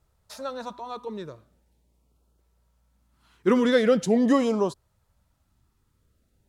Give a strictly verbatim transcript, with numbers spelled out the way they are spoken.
신앙에서 떠날 겁니다. 여러분, 우리가 이런 종교인으로서